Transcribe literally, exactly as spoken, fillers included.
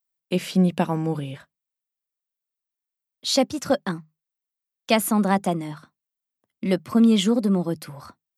et finit par en mourir. Chapitre un. Cassandra Tanner. Le premier jour de mon retour.